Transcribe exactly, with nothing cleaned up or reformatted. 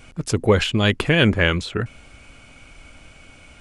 That's a question I can't answer.